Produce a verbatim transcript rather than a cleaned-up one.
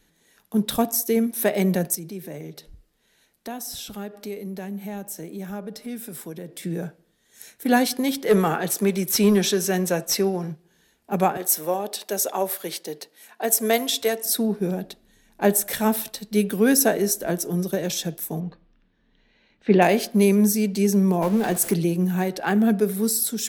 Und trotzdem verändert sie die Welt. Das schreibt ihr in dein Herze, ihr habet Hilfe vor der Tür. Vielleicht nicht immer als medizinische Sensation, aber als Wort, das aufrichtet, als Mensch, der zuhört, als Kraft, die größer ist als unsere Erschöpfung. Vielleicht nehmen Sie diesen Morgen als Gelegenheit, einmal bewusst zu spüren,